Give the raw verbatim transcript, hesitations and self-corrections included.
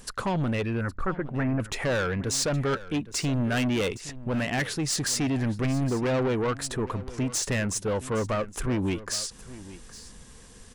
culminated in a perfect reign of terror in December eighteen ninety-eight, when they actually succeeded in bringing the railway works to a complete standstill for about three weeks.